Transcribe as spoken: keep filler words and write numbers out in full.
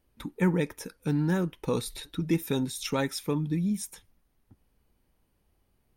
to erect an outpost to defend strikes from the east.